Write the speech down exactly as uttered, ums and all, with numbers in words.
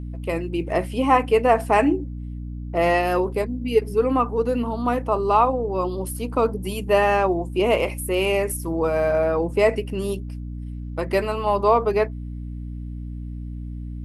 كان بيبقى فيها كده فن. آه وكانوا بيبذلوا مجهود ان هم يطلعوا موسيقى جديدة وفيها احساس و... وفيها تكنيك. فكان الموضوع بجد